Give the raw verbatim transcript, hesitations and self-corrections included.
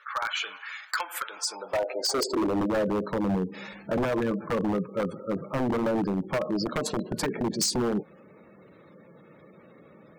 crash in confidence in the banking system and in the wider economy. And now we have a problem of, of, of under-lending, partly as a consequence, particularly to small